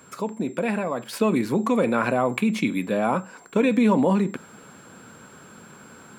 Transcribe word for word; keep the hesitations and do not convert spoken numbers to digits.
schopný prehrávať psovi zvukové nahrávky či videá, ktoré by ho mohli